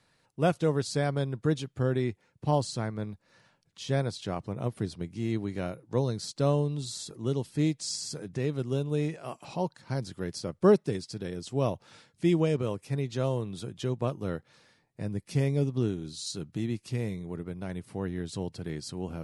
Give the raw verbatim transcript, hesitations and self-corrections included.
Leftover Salmon, Bridget Purdy, Paul Simon, Janis Joplin, Humphreys McGee. We got Rolling Stones, Little Feats, David Lindley, uh, all kinds of great stuff. Birthdays today as well. Fee Waybill, Kenny Jones, Joe Butler, and the King of the Blues, B B King, would have been ninety-four years old today. So we'll have